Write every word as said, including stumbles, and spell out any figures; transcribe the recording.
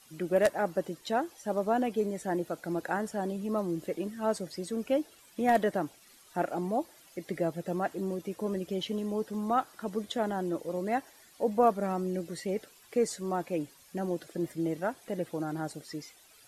Giddugala dhaabbatichaa sababa nageenya isaaniif akka maqaan isaanii himamuun fedhin haasofsiisuun keenya ni yaadatama. Har'a immoo itti gaafatamaa dhimmoota kominikeeshinii mootummaa kan bulchaa naannoo Oromiyaa obbo Abrahaam Nuguseetu keessummaa keenya namoota Finfinneerraa telefoonaan haasofsiise.